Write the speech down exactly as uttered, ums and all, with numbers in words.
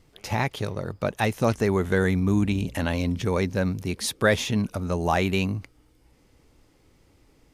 spectacular, but I thought they were very moody and I enjoyed them. The expression of the lighting